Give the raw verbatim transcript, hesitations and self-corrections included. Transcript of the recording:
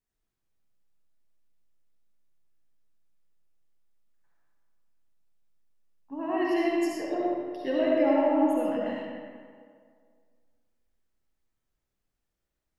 Ai, gente, que legal. Nossa,